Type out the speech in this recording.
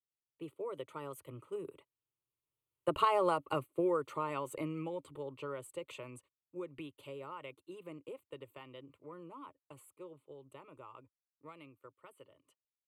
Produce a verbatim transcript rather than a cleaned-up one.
before the trials conclude. The pileup of four trials in multiple jurisdictions would be chaotic even if the defendant were not a skillful demagogue running for president.